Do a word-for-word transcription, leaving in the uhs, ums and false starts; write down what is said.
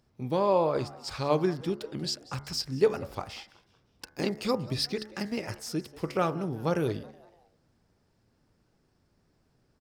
وٲے ژھاوٕلۍ دیُت أمس اتھس لٮ۪ون پھش تہٕ أمۍ کھیوٚو بسکٹ امے اتھٕ سۭتۍ پھُٹراونہٕ ورٲے۔